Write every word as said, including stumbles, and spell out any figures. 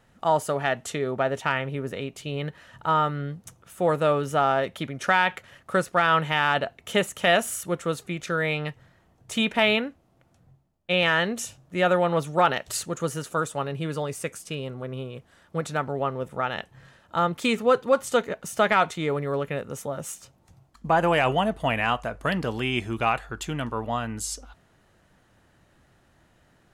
also had two by the time he was eighteen. Um, for those uh, keeping track, Chris Brown had Kiss Kiss, which was featuring T-Pain, and the other one was Run It, which was his first one, and he was only sixteen when he went to number one with Run It. Um, Keith, what what stuck stuck out to you when you were looking at this list? By the way, I want to point out that Brenda Lee, who got her two number ones